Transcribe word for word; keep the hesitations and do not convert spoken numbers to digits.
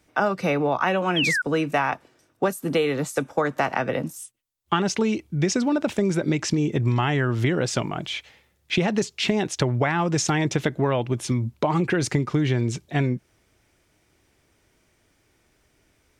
okay, well, I don't want to just believe that. What's the data to support that evidence? Honestly, this is one of the things that makes me admire Vera so much. She had this chance to wow the scientific world with some bonkers conclusions, and